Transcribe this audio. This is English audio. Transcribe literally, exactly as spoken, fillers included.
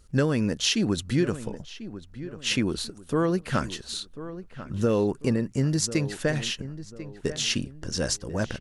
knowing that she was beautiful. She was thoroughly conscious, though in an indistinct fashion, that she possessed a weapon.